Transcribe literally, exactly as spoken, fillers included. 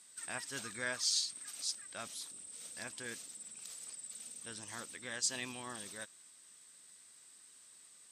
after the grass stops, after it doesn't hurt the grass anymore, the grass